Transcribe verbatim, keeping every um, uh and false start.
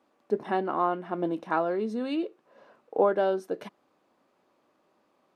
depend on how many calories you eat, or does the ca-